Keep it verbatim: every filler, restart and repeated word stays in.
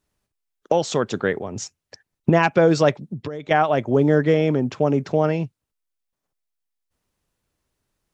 all sorts of great ones. Napo's like breakout like winger game in twenty twenty.